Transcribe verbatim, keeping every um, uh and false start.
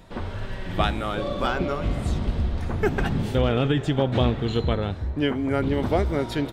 два ноль, два ноль. Давай, надо идти в банк, уже пора. Не, не надо не в банк, надо что-нибудь